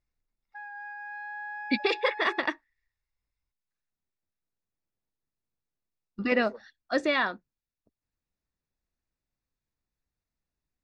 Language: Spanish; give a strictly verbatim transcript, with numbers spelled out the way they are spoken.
Pero, o sea,